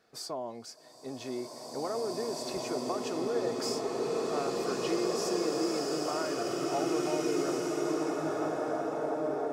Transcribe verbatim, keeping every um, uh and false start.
songs in G. And what I'm going to do is teach you a bunch of licks uh, for G, C, and D, and E minor, all revolving around